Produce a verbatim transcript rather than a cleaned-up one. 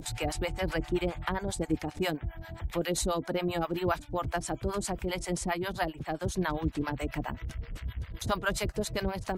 que ás veces requiren anos de dedicación. Por eso o premio abriu as portas a todos aqueles ensaios realizados na última década. Son proxectos que non están